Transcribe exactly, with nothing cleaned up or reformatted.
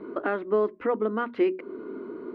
as both problematic